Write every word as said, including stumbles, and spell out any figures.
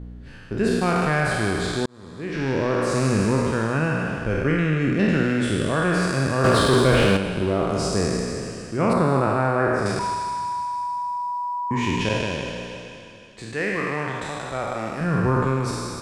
But this podcast will explore the visual art scene in North Carolina by bringing you interviews with artists and artist professionals throughout the state. We also want to highlight some you should check out. Today we're going to talk about the inner workings